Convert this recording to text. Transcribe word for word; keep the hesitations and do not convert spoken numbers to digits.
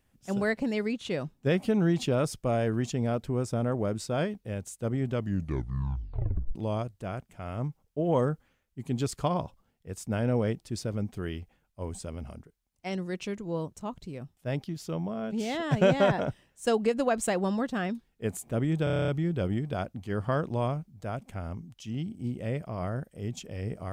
And so where can they reach you? They can reach us by reaching out to us on our website. It's w w w dot law dot com, or you can just call. It's nine oh eight, two seven three, oh seven hundred. And Richard will talk to you. Thank you so much. Yeah, yeah. So give the website one more time. It's w w w dot gearhart law dot com, G E A R H A R